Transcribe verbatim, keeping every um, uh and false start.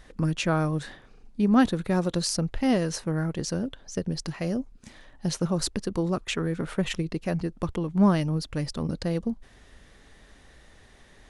"My child, you might have gathered us some pears for our dessert," said Mister Hale, as the hospitable luxury of a freshly decanted bottle of wine was placed on the table.